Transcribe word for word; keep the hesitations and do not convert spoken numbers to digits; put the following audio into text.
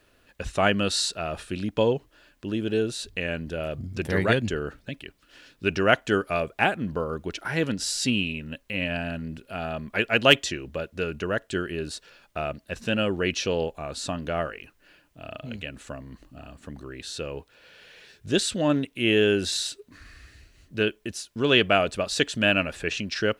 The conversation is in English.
Euthymus uh, Filippo, I believe it is, and uh, the Very director. Good. Thank you. The director of Attenberg, which I haven't seen, and um, I, I'd like to, but the director is um, Athena Rachel uh, Sangari, uh, mm. again from uh, from Greece. So this one is the. It's really about it's about six men on a fishing trip